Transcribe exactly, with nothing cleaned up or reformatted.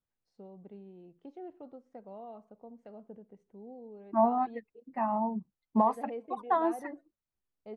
sobre que tipo de produto você gosta, como você gosta da textura e tal. Olha, E aí, legal. eu já Mostra a recebi importância. vários,